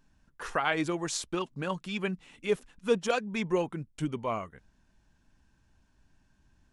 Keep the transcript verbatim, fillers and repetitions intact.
cries over spilt milk even if the jug be broken to the bargain.